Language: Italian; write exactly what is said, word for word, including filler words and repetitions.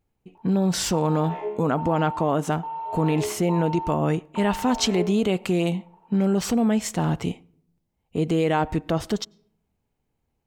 Non sono una buona cosa. Con il senno di poi era facile dire che non lo sono mai stati. Ed era piuttosto